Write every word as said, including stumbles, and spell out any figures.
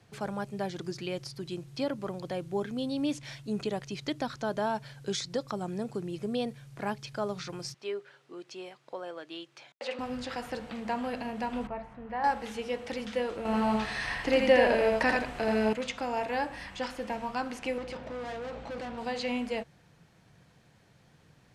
форматында жүргізіледі. Студенттер бұрынғыдай бормен емес, интерактивті тақтада үш дэ қаламның көмегімен практикалық жұмыс істеу өте қолайлы дейді. жиырмасыншы ғасырдың даму барысында біздегі три дэ ручкалары жақсы дамыған, бізге өте қолайлы қолдануға және де